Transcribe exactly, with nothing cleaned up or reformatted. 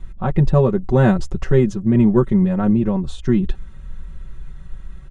I can tell at a glance the trades of many working men I meet on the street.